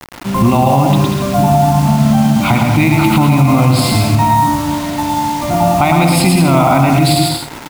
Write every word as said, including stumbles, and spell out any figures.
Lord, I beg for your mercy. I am a sinner and a dis-